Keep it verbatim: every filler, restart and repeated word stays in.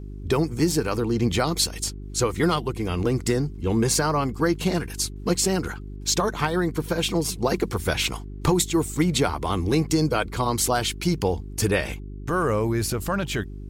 don't visit other leading job sites. So if you're not looking on LinkedIn, you'll miss out on great candidates like Sandra. Start hiring professionals like a professional. Post your free job on linkedin dot com slash people today. Burrow is a furniture...